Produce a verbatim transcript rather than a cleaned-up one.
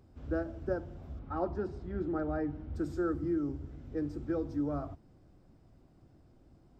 that, that I'll just use my life to serve you and to build you up.